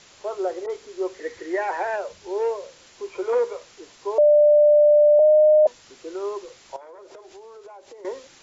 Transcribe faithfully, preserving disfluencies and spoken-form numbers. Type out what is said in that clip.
पर लगने की जो प्रक्रिया है वो कुछ लोग इसको कुछ लोग और संपूर्ण गाते हैं,